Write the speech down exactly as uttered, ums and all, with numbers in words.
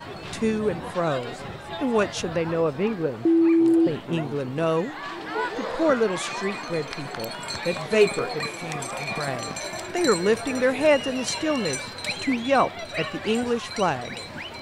to and fro. And what should they know of England? They England know. The poor little street-bred people that vapor and fume and brag. They are lifting their heads in the stillness to yelp at the English flag.